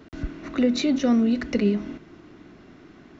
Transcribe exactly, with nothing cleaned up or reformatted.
включи джон уик три